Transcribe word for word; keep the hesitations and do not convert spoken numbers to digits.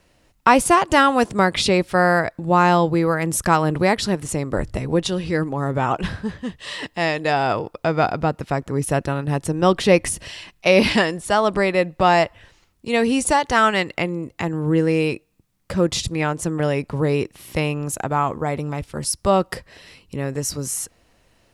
I sat down with Mark Schaefer while we were in Scotland. We actually have the same birthday, which you'll hear more about, and uh, about, about the fact that we sat down and had some milkshakes and celebrated. But, you know, he sat down and, and, and really coached me on some really great things about writing my first book. You know, this was